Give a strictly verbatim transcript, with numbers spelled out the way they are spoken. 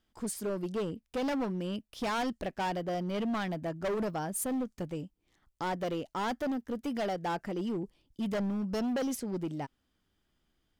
ಖುಸ್ರೋವಿಗೆ ಕೆಲವೊಮ್ಮೆ ಖ್ಯಾಲ್ ಪ್ರಕಾರದ ನಿರ್ಮಾಣದ ಗೌರವ ಸಲ್ಲುತ್ತದೆ, ಆದರೆ ಆತನ ಕೃತಿಗಳ ದಾಖಲೆಯು ಇದನ್ನು ಬೆಂಬಲಿಸುವುದಿಲ್ಲ.